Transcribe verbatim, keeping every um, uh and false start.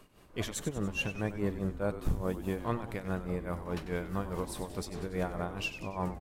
És ez különösen megérintett, hogy annak ellenére, hogy nagyon rossz volt az időjárás, a